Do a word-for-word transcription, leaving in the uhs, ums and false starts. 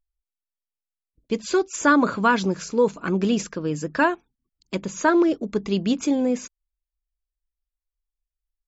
пятьсот самых важных слов английского языка – это самые употребительные слова.